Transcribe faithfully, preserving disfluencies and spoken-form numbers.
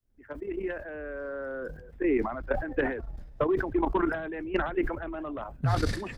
الانتخابيه هي سي معناتها انتهت. تويكم كما يقولوا الاعلاميين عليكم امان الله. قاعده مش